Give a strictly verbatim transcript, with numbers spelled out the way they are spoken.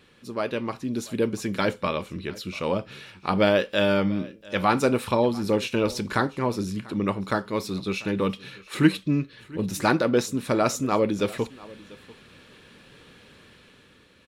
so weiter, macht ihn das wieder ein bisschen greifbarer für mich als Zuschauer. Aber ähm, er warnt seine Frau, sie soll schnell aus dem Krankenhaus, also sie liegt immer noch im Krankenhaus, sie soll schnell dort flüchten und das Land am besten verlassen, aber dieser Flucht